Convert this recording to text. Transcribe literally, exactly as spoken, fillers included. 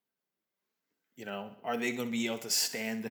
You know, are they going to be able to stand